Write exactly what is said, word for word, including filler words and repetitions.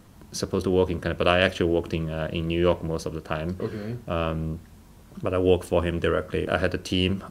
supposed to work in Canada, but I actually worked in uh, in New York most of the time. Okay. Um, but I worked for him directly. I had a team